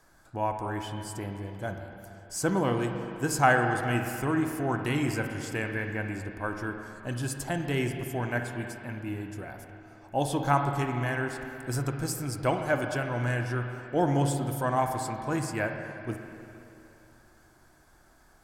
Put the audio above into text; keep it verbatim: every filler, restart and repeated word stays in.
while operations Stan Van Gundy. Similarly, this hire was made thirty-four days after Stan Van Gundy's departure and just ten days before next week's N B A draft. Also complicating matters is that the Pistons don't have a general manager or most of the front office in place yet, with